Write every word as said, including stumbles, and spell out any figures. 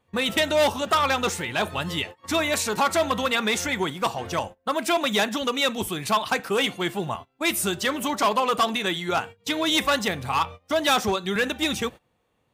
每天都要喝大量的水来缓解，这也使他这么多年没睡过一个好觉。那么这么严重的面部损伤还可以恢复吗？为此，节目组找到了当地的医院，经过一番检查，专家说女人的病情